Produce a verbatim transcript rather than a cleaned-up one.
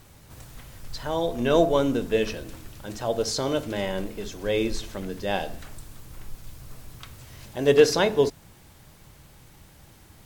Tell no one the vision until the Son of Man is raised from the dead. And the disciples